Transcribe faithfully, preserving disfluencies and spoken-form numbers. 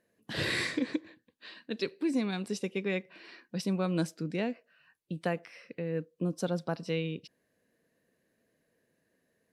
Znaczy, później miałam coś takiego, jak właśnie byłam na studiach i tak no, coraz bardziej